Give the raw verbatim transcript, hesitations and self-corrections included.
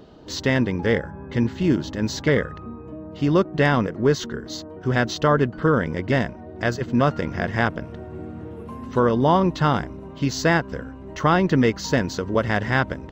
standing there, confused and scared. He looked down at Whiskers, who had started purring again, as if nothing had happened. For a long time, he sat there, trying to make sense of what had happened.